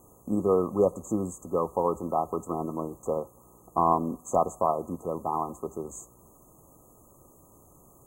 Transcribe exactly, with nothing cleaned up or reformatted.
either we have to choose to go forwards and backwards randomly to um, satisfy a detailed balance, which is